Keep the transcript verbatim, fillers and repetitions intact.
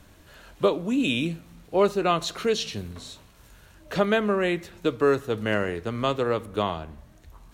But we, Orthodox Christians, commemorate the birth of Mary, the Mother of God,